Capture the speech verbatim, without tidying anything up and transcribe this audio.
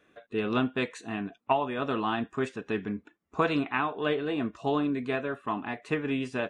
the Olympics and all the other line push that they've been putting out lately and pulling together from activities that